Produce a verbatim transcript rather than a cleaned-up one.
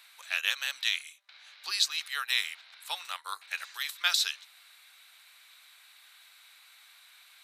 at M M D. Please leave your name, phone number, and a brief message.